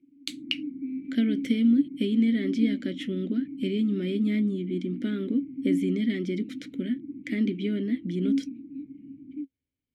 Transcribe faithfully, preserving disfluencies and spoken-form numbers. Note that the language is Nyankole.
Karoti emwe eine erangi ya kacungwa eri enyuma y'enyaanya ibiri mpango eziine erangi erikutukura kandi byona biine otu